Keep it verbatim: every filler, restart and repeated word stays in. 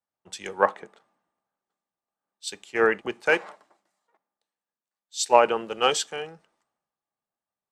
onto your rocket. Secure it with tape. Slide on the nose cone.